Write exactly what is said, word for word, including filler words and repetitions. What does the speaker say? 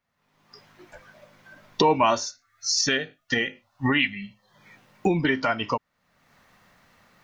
Thomas C. T. Reevy, un británico